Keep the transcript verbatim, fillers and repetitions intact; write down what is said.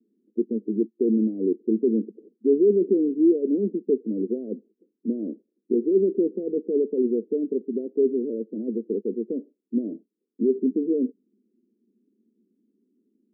de conseguir terminar isso. Ele pergunta, deseja que eu envie anúncios personalizados? Não. Deseja que eu saiba a sua localização para te dar coisas relacionadas à sua localização? Não. E assim por diante.